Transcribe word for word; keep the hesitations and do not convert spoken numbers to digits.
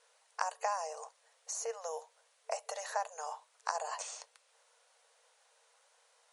Ar gael, sylw, edrych arno, arall.